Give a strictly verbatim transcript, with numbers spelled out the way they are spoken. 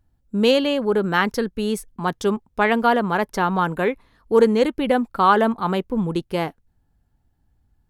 மேலே ஒரு மான்டெல்பீஸ் மற்றும் பழங்கால மரச்சாமான்கள், ஒரு நெருப்பிடம் காலம் அமைப்பு முடிக்க.